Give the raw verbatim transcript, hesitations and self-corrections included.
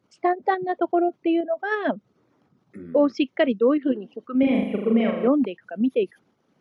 簡単なところっていうのが、うん、をしっかりどういうふうに局面局面を読んでいくか見ていく